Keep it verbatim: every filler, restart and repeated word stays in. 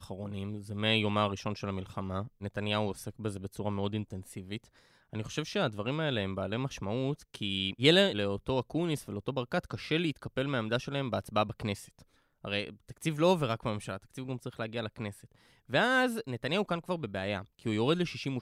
האחרונים, זה מהיומה הראשון של המלחמה. נתניהו עוסק בזה בצורה מאוד אינטנסיבית. אני חושב שהדברים האלה הם בעלי משמעות, כי יהיה לאותו אקוניס ולאותו ברקת קשה להתקפל מהעמדה שלהם בהצבעה בכנסת. הרי תקציב לא עובר רק בממשלה, תקציב גם צריך להגיע לכנסת. ואז נתניהו כאן כבר בבעיה, כי הוא יורד ל-שישים